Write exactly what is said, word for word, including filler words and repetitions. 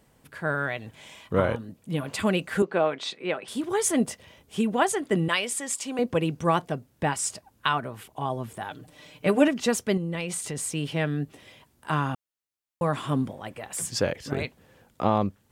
Kerr and right. um, you know Tony Kukoc. You know he wasn't he wasn't the nicest teammate, but he brought the best out of all of them. It would have just been nice to see him uh, more humble, I guess. Exactly. Right. Um,